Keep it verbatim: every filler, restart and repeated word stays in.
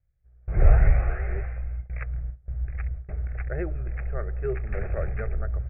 I hate when they try to kill somebody, start jumping like a